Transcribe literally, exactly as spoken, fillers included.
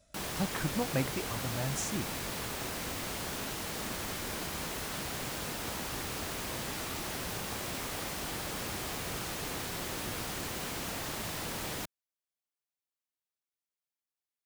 I could not make the other man see.